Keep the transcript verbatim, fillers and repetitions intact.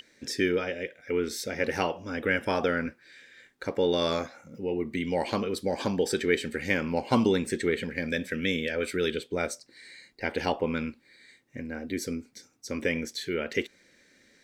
To I, I was I had to help my grandfather in a couple uh what would be more hum it was more humble situation for him, more humbling situation for him than for me. I was really just blessed to have to help him and and uh, do some some things to uh, take.